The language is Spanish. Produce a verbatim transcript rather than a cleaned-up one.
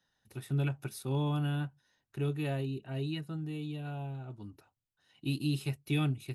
Extracción de las personas, creo que ahí, ahí es donde ella apunta. Y, y gestión,